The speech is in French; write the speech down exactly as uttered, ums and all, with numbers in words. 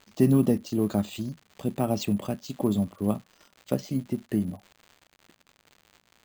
sténodactylographie, préparation pratique aux emplois, facilité de paiement.